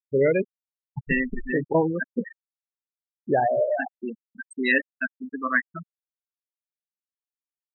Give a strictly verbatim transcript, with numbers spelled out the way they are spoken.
peores, sí, sí, sí. Supongo. Ya, ya, ya. Así, así es, bastante correcto.